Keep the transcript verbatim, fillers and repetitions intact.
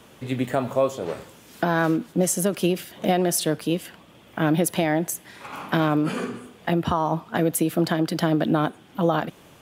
Did you become closer with? Um, Missus O'Keefe and Mister O'Keefe, um, his parents, um, and Paul I would see from time to time, but not a lot.